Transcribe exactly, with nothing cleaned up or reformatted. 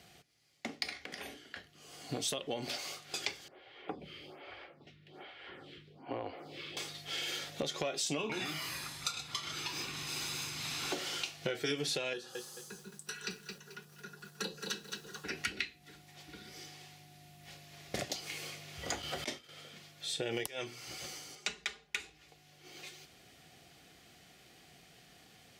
That's that one. Wow, that's quite snug. Now for the other side. Same again.